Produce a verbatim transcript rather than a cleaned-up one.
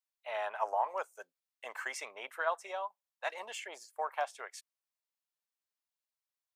And along with the increasing need for L T L, that industry is forecast to expand.